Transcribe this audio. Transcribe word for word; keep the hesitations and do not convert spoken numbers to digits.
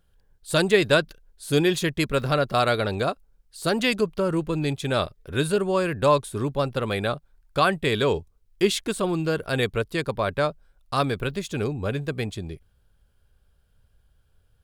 సంజయ్ దత్, సునీల్ శెట్టి ప్రధాన తారాగణంగా, సంజయ్ గుప్తా రూపొందించిన reservoir dogs రూపాంతరమైన కాంటేలో ఇష్క్ సముందర్ అనే ప్రత్యేక పాట ఆమె ప్రతిష్టను మరింత పెంచింది.